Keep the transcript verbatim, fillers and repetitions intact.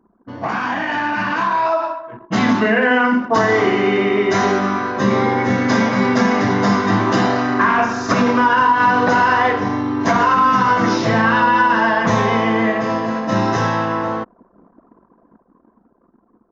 Crying out, you've been praying. I see my light come shining.